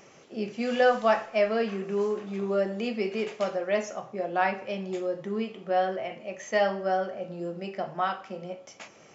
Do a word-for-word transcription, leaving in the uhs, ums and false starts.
if you love whatever you do you will live with it for the rest of your life and you will do it well and excel well and you will make a mark in it